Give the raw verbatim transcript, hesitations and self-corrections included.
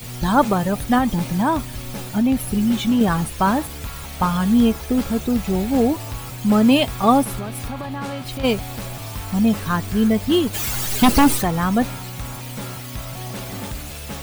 બધા બરફના ઢગલા અને ફ્રીજની આસપાસ પાણી એકઠું થતું જોવું મને અસ્વસ્થ બનાવે છે. મને ખાતરી નથી કે તે સલામત